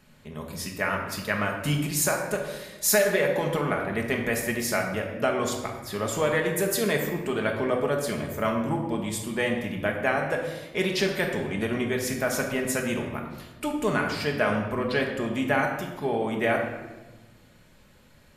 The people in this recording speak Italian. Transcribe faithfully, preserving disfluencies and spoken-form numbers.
che si chiama, si chiama Tigrisat, serve a controllare le tempeste di sabbia dallo spazio. La sua realizzazione è frutto della collaborazione fra un gruppo di studenti di Baghdad e ricercatori dell'Università Sapienza di Roma. Tutto nasce da un progetto didattico ideato